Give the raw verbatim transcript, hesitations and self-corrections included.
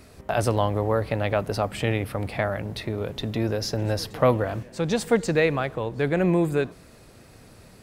As a longer work, and I got this opportunity from Karen to, uh, to do this in this program. So just for today, Michael, they're going to move the